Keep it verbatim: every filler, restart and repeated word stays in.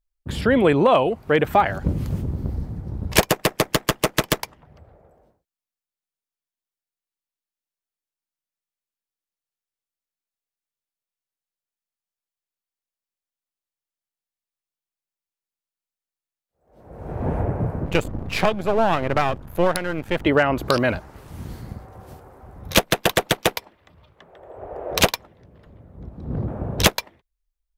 extremely low rate of fire. Just chugs along at about four hundred fifty rounds per minute.